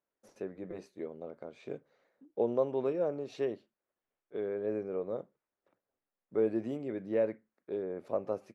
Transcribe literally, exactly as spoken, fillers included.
sevgi besliyor onlara karşı. Ondan dolayı, hani, şey, eee, ne denir ona? Böyle dediğin gibi diğer, eee, fantastik